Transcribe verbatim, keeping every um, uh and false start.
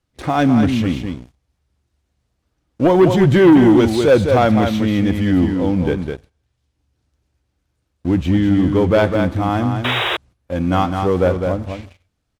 Time machine. What would you do with said time machine if you owned it? Would you go back in time and not throw that punch?